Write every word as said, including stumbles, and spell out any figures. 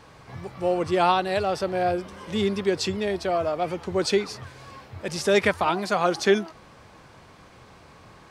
hvor de har en alder, som er lige inden de bliver teenager, eller i hvert fald pubertet, at de stadig kan fange sig og holdes til.